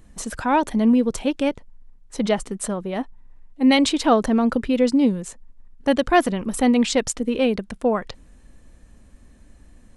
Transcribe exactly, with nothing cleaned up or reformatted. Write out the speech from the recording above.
Missus Carleton and we will take it," suggested Sylvia, and then she told him Uncle Peter's news, that the president was sending ships to the aid of the fort.